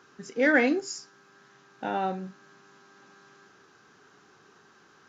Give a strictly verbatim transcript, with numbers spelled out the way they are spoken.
It's earrings. Um,